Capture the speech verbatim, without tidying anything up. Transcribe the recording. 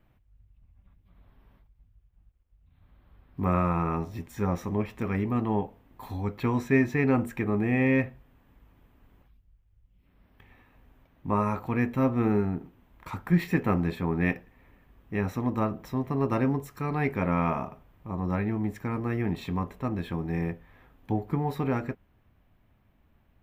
まあ、実はその人が今の校長先生なんですけどね。まあ、これ多分、隠してたんでしょうね。いや、そのだ、その棚誰も使わないから、あの、誰にも見つからないようにしまってたんでしょうね。僕もそれ開け